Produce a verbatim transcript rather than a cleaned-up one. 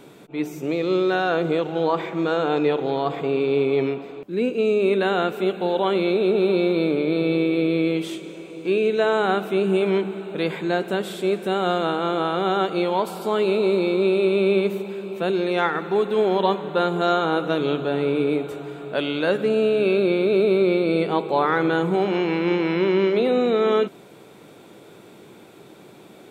بسم الله الرحمن الرحيم لإيلاف قريش إيلافهم رحلة الشتاء والصيف فليعبدوا رب هذا البيت الذي أطعمهم من